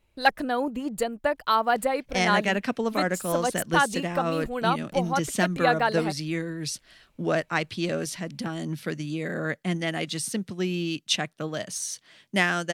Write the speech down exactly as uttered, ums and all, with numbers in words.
ਲਖਨਊ ਦੀ ਜਨਤਕ ਆਵਾਜਾਈ ਪ੍ਰਣਾਲੀ ਵਿੱਚ ਸਵੱਛਤਾ ਦੀ ਕਮੀ ਹੋਣਾ ਬਹੁਤ ਘਟੀਆ ਗੱਲ ਹੈ। What I P Os had done for the year, and then I just simply checked the lists. Now that